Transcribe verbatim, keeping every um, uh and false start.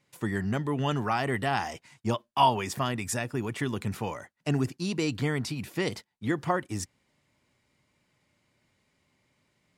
For your number one ride or die, you'll always find exactly what you're looking for. And with eBay Guaranteed Fit, your part is